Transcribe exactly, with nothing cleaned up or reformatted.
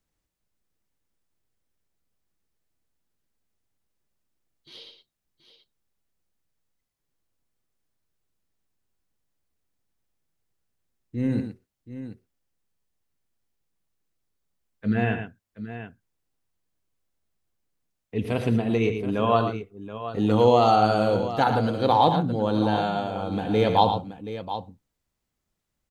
امم. امم. تمام، تمام. الفراخ المقليه اللي هو الايه، اللي هو بتاع ده من غير عظم ولا مقليه بعظم؟